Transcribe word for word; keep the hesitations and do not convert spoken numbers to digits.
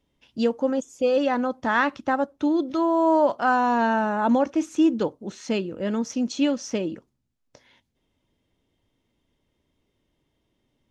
E eu comecei a notar que estava tudo ah, amortecido, o seio. Eu não sentia o seio.